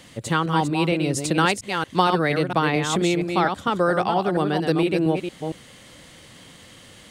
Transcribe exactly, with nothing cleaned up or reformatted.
The town hall meeting is tonight, moderated by Shamim Clark Hubbard, Alderwoman. The meeting will